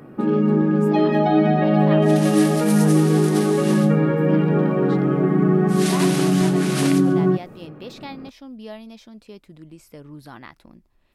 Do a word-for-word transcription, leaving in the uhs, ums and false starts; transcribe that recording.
اولویت بیاین بشکنینشون، بیارینشون توی تو دو لیست روزانه‌تون.